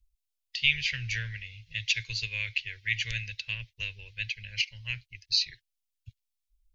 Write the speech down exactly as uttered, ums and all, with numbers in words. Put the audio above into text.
Teams from Germany and Czechoslovakia rejoined the top level of international hockey this year.